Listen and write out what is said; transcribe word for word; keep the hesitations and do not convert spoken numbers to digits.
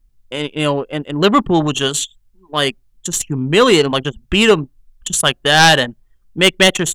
And, you know, and, and Liverpool would just like just humiliate him, like just beat him just like that, and make Manchester